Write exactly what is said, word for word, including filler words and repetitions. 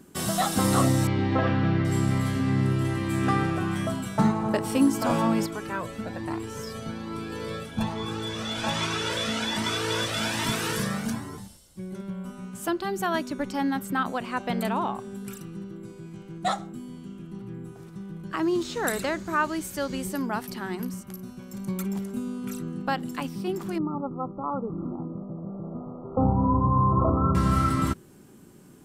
But things don't always work out for the best. Sometimes I like to pretend that's not what happened at all. I mean, sure, there'd probably still be some rough times. But I think we might have left out in the end.